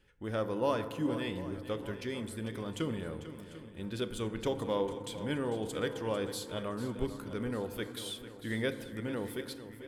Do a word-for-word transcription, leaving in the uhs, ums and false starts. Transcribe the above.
We have a live Q and A with Doctor James Di Nicolantonio. In this episode we talk about minerals, electrolytes, and our new book, The Mineral Fix. You can get The Mineral Fix